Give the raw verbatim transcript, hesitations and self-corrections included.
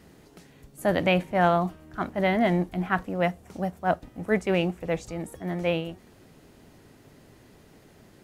so that they feel confident and, and happy with, with what we're doing for their students, and then they